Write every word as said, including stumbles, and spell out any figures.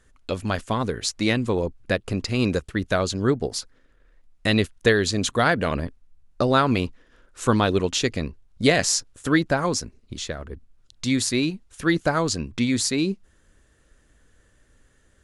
of my father's, the envelope that contained the three thousand rubles. And if there's inscribed on it, allow me, for my little chicken. Yes, three thousand, he shouted. Do you see? Three thousand, do you see?